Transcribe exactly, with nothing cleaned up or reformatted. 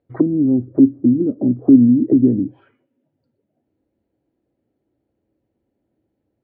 connivence possible entre lui et Gallus.